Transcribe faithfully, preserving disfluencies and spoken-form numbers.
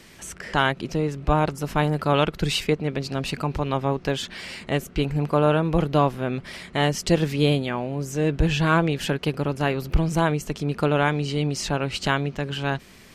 Tak, i to jest bardzo fajny kolor, który świetnie będzie nam się komponował też z pięknym kolorem bordowym, z czerwienią, z beżami wszelkiego rodzaju, z brązami, z takimi kolorami ziemi, z szarościami, także